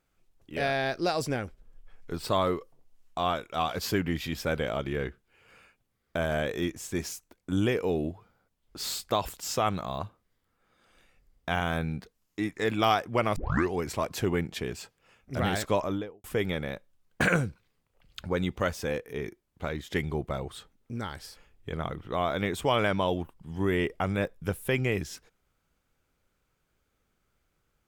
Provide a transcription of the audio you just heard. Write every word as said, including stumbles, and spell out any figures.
Yeah. Uh, let us know. So, I, I as soon as you said it, I knew. Uh, it's this little stuffed Santa, and it, it like when I it's like two inches, and right. it's got a little thing in it. When you press it, it plays Jingle Bells. Nice. You know, right? And it's one of them old re. And the, the thing is,